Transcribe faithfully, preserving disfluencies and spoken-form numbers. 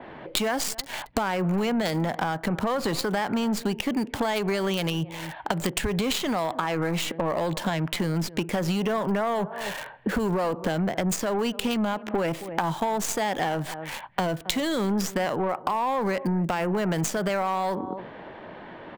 just by women uh, composers. So that means we couldn't play really any of the traditional Irish or old-time tunes because you don't know who wrote them. And so we came up with a whole set of of tunes that were all written by women. So they're all